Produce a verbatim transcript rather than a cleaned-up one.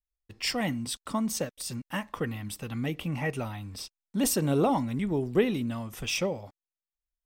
the trends, concepts and acronyms that are making headlines. Listen along and you will really know for sure.